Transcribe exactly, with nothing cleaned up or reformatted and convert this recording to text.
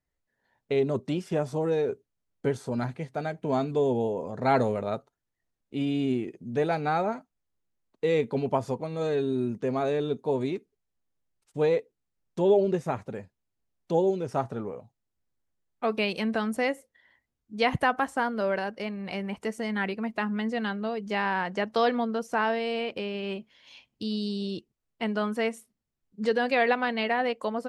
eh, noticias sobre personas que están actuando raro, ¿verdad? Y de la nada, eh, como pasó con lo del tema del COVID, fue todo un desastre, todo un desastre luego. Ok, entonces ya está pasando, ¿verdad? En, en este escenario que me estás mencionando, ya, ya todo el mundo sabe, eh, y entonces yo tengo que ver la manera de cómo